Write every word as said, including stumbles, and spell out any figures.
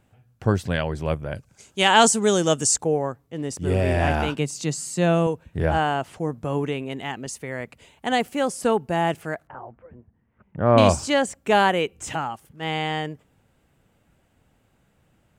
personally, I always love that. Yeah, I also really love the score in this movie. Yeah. I think it's just so yeah. uh, foreboding and atmospheric. And I feel so bad for Albrin. Oh. He's just got it tough, man.